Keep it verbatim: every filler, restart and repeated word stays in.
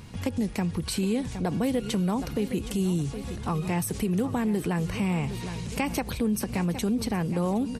កិច្ចនៅកម្ពុជាដើម្បីរឹតចំណងទ្វេភាគីអង្គការសិទ្ធិមនុស្សបានលើកឡើងថាការចាប់ខ្លួនសកម្មជនច្រើនដង